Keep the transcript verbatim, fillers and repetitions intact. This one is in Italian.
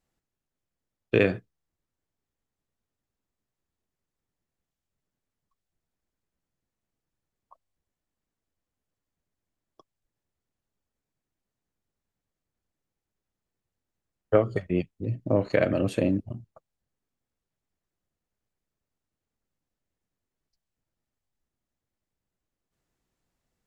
Sì. Ok, ok, me lo segno.